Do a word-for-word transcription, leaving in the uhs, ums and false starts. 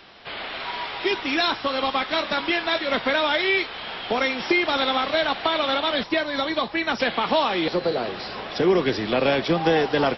¡Qué tirazo de Babacar! También nadie lo esperaba ahí. Por encima de la barrera, palo de la mano izquierda y David Ospina se fajó ahí. Eso Peláez. Seguro que sí, la reacción de, del arquero.